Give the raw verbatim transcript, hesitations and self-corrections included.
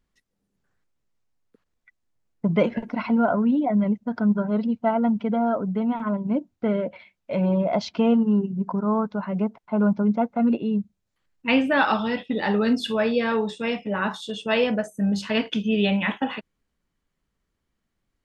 تصدقي فكرة حلوة قوي. أنا لسه كان ظاهر لي فعلا كده قدامي على النت، آه، آه، أشكال ديكورات وحاجات حلوة. طب انت عايزة تعملي ايه؟ عايزة أغير في الألوان شوية وشوية في العفش شوية، بس مش حاجات كتير، يعني عارفة الحاجات.